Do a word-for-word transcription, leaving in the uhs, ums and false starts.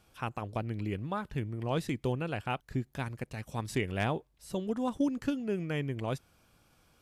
ค่าต่ำกว่าหนึ่งเหรียญมากถึงหนึ่งร้อยสี่ตัวนั่นแหละครับคือการกระจายความเสี่ยงแล้วสมมุติว่าหุ้นครึ่งหนึ่งในหนึ่งร้อย